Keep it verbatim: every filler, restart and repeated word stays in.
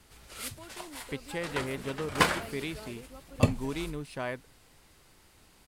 ਪਿੱਛੇ ਜਿਹੇ ਜਦੋਂ ਰੁੱਤ ਫਿਰੀ ਸੀ, ਅੰਗੂਰੀ ਨੂੰ ਸ਼ਾਇਦ